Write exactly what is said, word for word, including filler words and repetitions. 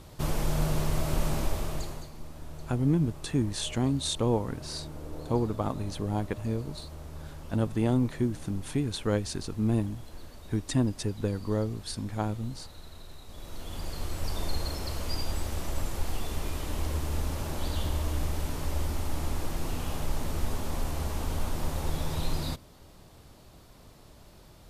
I remember two strange stories told about these ragged hills, and of the uncouth and fierce races of men who tenanted their groves and caverns.